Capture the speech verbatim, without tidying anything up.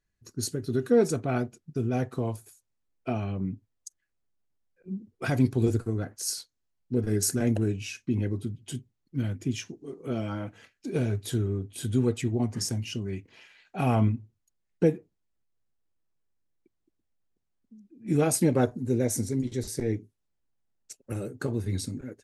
with respect to the Kurds about the lack of um, having political rights, whether it's language, being able to, to uh, teach, uh, uh, to, to do what you want, essentially. Um, but you asked me about the lessons. Let me just say uh, a couple of things on that.